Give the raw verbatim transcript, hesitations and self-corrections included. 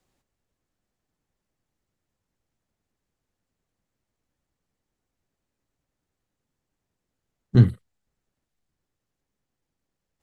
Hm.